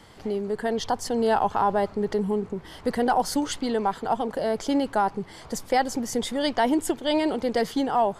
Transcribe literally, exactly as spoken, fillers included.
nehmen. Wir können stationär auch arbeiten mit den Hunden. Wir können da auch Suchspiele machen, auch im äh, Klinikgarten. Das Pferd ist ein bisschen schwierig, da hinzubringen und den Delfin auch.